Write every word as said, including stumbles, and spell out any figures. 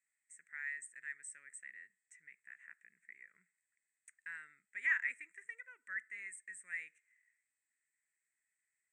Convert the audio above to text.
surprised, and I was so excited to make that happen for you. Um, but yeah, I think the thing about birthdays is like,